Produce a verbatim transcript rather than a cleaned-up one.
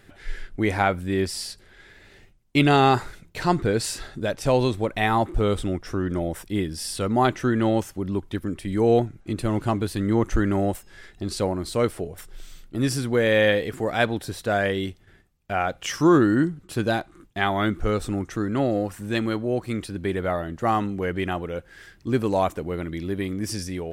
We have this inner compass that tells us what our personal true north is. So my true north would look different to your internal compass and your true north, and so on and so forth. And this is where, if we're able to stay uh, true to that, our own personal true north, then we're walking to the beat of our own drum. We're being able to live the life that we're going to be living. This is the